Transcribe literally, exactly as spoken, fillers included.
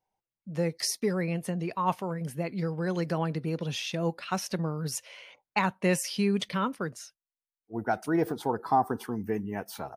the experience and the offerings that you're really going to be able to show customers at this huge conference? We've got three different sort of conference room vignettes set up.